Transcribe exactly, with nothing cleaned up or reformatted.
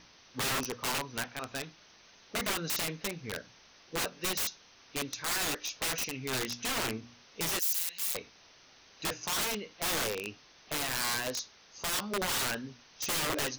rows or columns and that kind of thing. We're doing the same thing here. What this entire expression here is doing is it's saying, hey, define A as from one to as